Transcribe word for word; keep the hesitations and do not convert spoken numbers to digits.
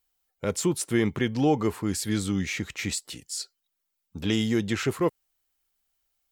отсутствием предлогов и связующих частиц. Для ее дешифровки